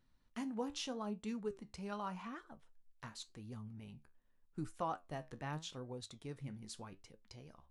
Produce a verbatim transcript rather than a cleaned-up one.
"And what shall I do with the tail I have?" asked the young mink, who thought that the bachelor was to give him his white-tipped tail.